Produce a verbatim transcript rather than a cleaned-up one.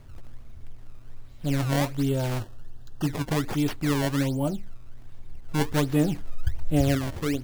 And I have the uh, DigitalPort G S B eleven oh one here plugged in, and I'll tell you